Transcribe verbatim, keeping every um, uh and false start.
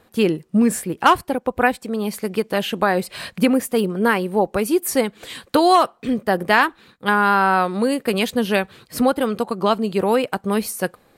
мыслей автора, поправьте меня, если где-то ошибаюсь, где мы стоим на его позиции, то тогда а, мы, конечно же, смотрим на то, как главный герой относится к